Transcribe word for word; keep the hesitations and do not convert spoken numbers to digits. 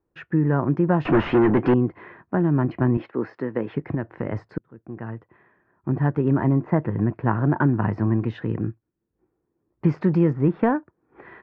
Spüler und die Waschmaschine bedient, weil er manchmal nicht wusste, welche Knöpfe es zu drücken galt, und hatte ihm einen Zettel mit klaren Anweisungen geschrieben. »Bist du dir sicher?«